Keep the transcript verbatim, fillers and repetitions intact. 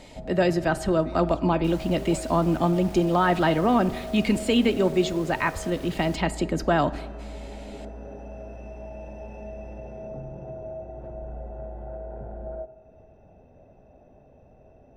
Those of us who are, are, might be looking at this on, on LinkedIn Live later on, you can see that your visuals are absolutely fantastic as well.